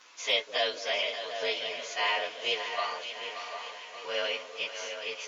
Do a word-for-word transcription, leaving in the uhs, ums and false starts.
Set those ass was inside of Bitfall. Well, it, it's it's